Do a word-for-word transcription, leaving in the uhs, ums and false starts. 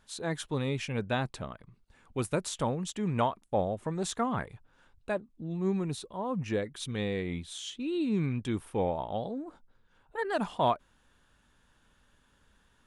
explanation at that time was that stones do not fall from the sky, that luminous objects may seem to fall, and that hot